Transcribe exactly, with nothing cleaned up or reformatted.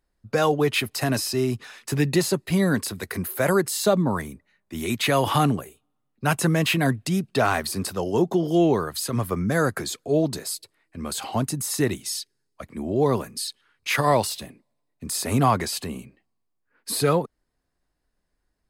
Bell Witch of Tennessee, to the disappearance of the Confederate submarine, the H L Hunley, not to mention our deep dives into the local lore of some of America's oldest and most haunted cities, like New Orleans, Charleston, and Saint Augustine. So,